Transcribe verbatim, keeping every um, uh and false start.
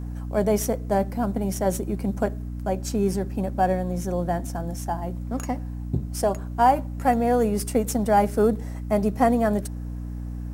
Or they sit, the company says that you can put like cheese or peanut butter in these little vents on the side. Okay. So I primarily use treats and dry food, and depending on the